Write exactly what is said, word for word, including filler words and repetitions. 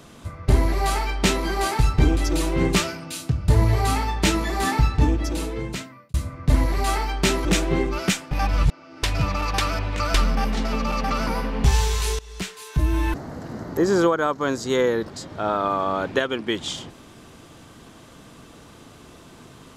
This is what happens here at uh, Durban Beach.